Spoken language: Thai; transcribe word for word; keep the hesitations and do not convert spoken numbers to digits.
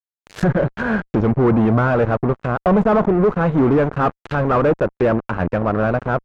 สีชมพูดีมากเลยครับคุณลูกค้าเออไม่ทราบว่าคุณลูกค้าหิวหรือยังครับทางเราได้จัดเตรียมอาหารกลางวันไว้แล้วนะครับ